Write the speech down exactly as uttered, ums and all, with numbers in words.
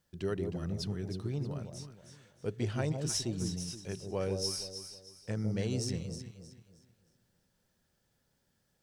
the dirty ones were the green ones. But behind the scenes, it was amazing